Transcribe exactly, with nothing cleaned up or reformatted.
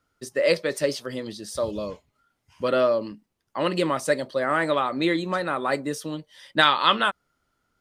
it's the expectation for him is just so low. But um, I want to get my second player. I ain't gonna lie, Amir, you might not like this one. Now, I'm not